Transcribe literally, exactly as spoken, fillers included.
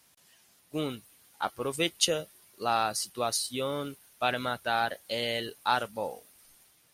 Gunn aprovecha la situación para matar el árbol.